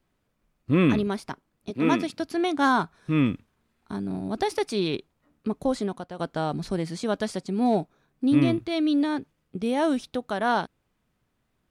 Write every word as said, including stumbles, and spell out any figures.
ありました、うんえっと、まず一つ目が、うん、あの私たち、まあ、講師の方々もそうですし私たちも人間ってみんな出会う人から